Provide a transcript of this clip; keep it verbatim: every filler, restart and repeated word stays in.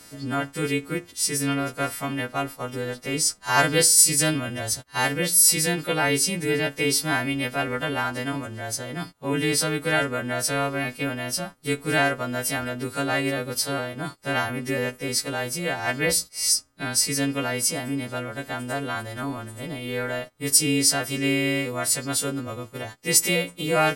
Not to रिक्विट seasonal worker from Nepal फर दुई हजार तेइस हार्भेस्ट सिजन भनिरहेछ। हार्भेस्ट सिजनको लागि चाहिँ दुई हजार तेइसमा हामी नेपालबाट लाँदैनौँ भनिरहेछ होइन। उसले सबै कुराहरू भनिरहेछ। अब यहाँ के भनेको छ, यो कुराहरू भन्दा चाहिँ हामीलाई दुःख लागिरहेको छ होइन, तर हामी दुई हजार तेइसको लागि चाहिँ हार्भेस्ट सिजनको लागि चाहिँ हामी नेपालबाट कामदार लाँदैनौँ भन्यो होइन। यो एउटा यो चाहिँ साथीले वाट्सएपमा सोध्नु भएको कुरा। त्यस्तै युआर